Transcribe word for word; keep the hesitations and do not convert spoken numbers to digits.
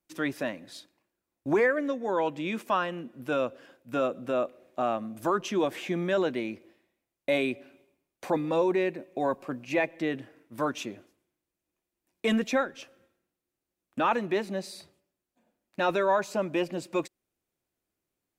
three things. Where in the world do you find the, the, the um, virtue of humility a promoted or a projected virtue? In the church, not in business. Now, there are some business books